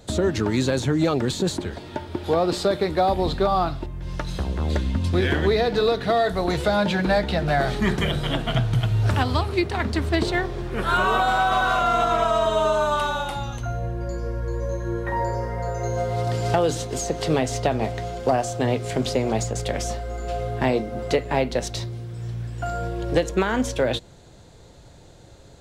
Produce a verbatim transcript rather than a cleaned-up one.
surgeries as her younger sister. Well, the second gobble's gone. We, we had to look hard, but we found your neck in there. I love you, Doctor Fisher. I was sick to my stomach last night from seeing my sisters. I, did, I just, that's monstrous.